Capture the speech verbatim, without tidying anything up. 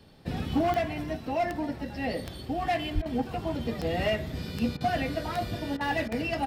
கூட நின்று தோல் கொடுத்துட்டு கூட நின்று முட்டு கொடுத்துட்டு இப்ப ரெண்டு மாசத்துக்கு முன்னால வெளியே